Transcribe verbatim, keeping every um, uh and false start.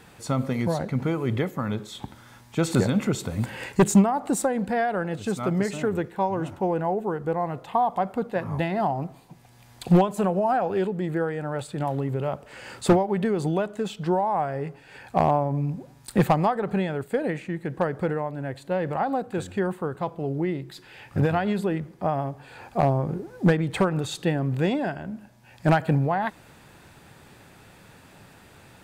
Something it's right. completely different. It's just as yeah. interesting. It's not the same pattern. It's, it's just a mixture of the colors yeah. pulling over it. But on a top, I put that wow. down. Once in a while, it'll be very interesting. I'll leave it up. So what we do is let this dry. Um, if I'm not going to put any other finish, you could probably put it on the next day. But I let this okay. cure for a couple of weeks. And then I usually uh, uh, maybe turn the stem then, and I can wax.